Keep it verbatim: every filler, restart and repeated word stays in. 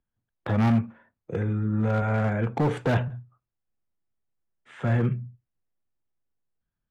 تمام. ال- الكفتة. فاهم.